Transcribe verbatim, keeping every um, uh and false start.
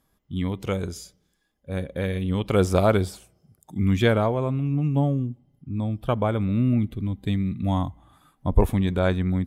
em outras, é, é, em outras áreas, no geral, ela não, não, não, não trabalha muito, não tem uma, uma profundidade muito